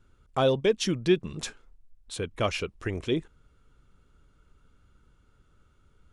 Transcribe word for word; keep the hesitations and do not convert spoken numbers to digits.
"I'll bet you didn't," said Cushat Prinkly.